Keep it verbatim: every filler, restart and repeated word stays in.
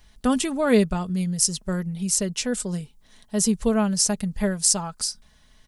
"Don't you worry about me, Missus Burden," he said cheerfully, as he put on a second pair of socks.